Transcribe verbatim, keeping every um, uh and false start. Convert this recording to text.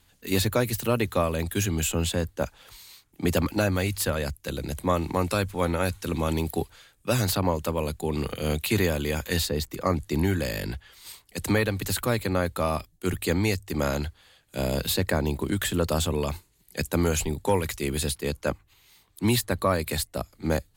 Ja se kaikista radikaalein kysymys on se, että mitä näin mä itse ajattelen. Että mä oon, mä oon taipuvainen ajattelemaan niin kuin vähän samalla tavalla kuin kirjailija, esseisti Antti Nylén. Että meidän pitäisi kaiken aikaa pyrkiä miettimään sekä niin kuin yksilötasolla että myös niin kuin kollektiivisesti, että mistä kaikesta me